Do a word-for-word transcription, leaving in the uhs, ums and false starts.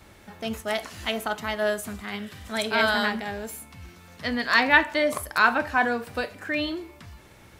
Thanks, Whit. I guess I'll try those sometime and let you guys um, know how it goes. And then I got this avocado foot cream.